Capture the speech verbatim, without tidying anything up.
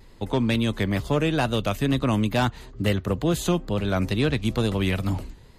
convenio que mejore la dotación económica del propuesto por el anterior equipo de gobierno.